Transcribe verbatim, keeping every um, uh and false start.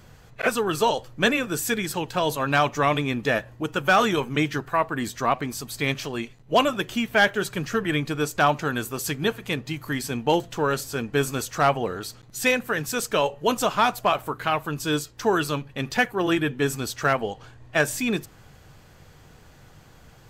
As a result, many of the city's hotels are now drowning in debt, with the value of major properties dropping substantially. One of the key factors contributing to this downturn is the significant decrease in both tourists and business travelers. San Francisco, once a hotspot for conferences, tourism, and tech-related business travel, has seen its